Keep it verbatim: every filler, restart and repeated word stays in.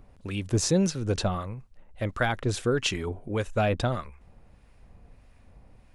Leave the sins of the tongue, and practice virtue with thy tongue.